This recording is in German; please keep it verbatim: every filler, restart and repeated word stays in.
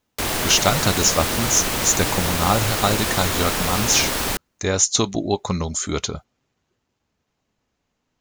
Gestalter des Wappens ist der Kommunalheraldiker Jörg Mantzsch, der es zur Beurkundung führte.